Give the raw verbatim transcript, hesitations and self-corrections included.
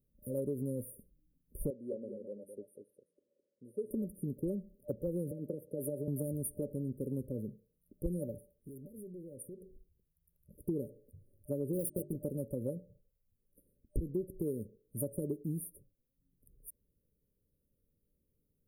ale również przebijamy do naszych sukcesów. W dzisiejszym odcinku opowiem Wam troszkę o zarządzaniu sklepem internetowym, ponieważ jest bardzo dużo osób, które założyły sklep internetowy, produkty zaczęły iść,